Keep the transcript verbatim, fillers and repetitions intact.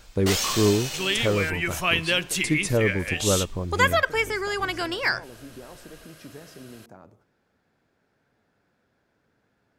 They were cruel, terrible you find their teeth, too terrible yes. to dwell upon. Well, that's here. Not a place I really want to go near.